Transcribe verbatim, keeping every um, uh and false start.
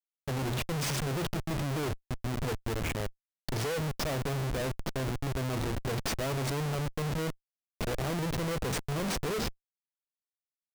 Also ich finde, es ist eine richtig gute Idee, die Mitgliedschaft. Zur selben Zeit denken wir eigentlich, wenn man so vielleicht zwei Versionen haben könnte, so ein Internet, das ganz ist,